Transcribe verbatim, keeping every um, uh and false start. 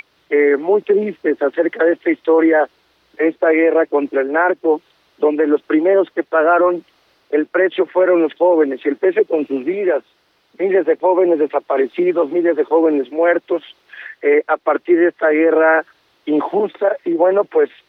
eh, muy tristes acerca de esta historia, de esta guerra contra el narco, donde los primeros que pagaron el precio fueron los jóvenes, y el precio con sus vidas, miles de jóvenes desaparecidos, miles de jóvenes muertos, eh, a partir de esta guerra injusta. Y bueno, pues